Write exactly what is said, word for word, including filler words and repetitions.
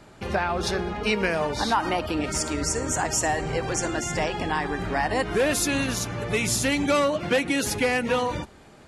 Thousand emails. I'm not making excuses. I've said it was a mistake and I regret it. This is the single biggest scandal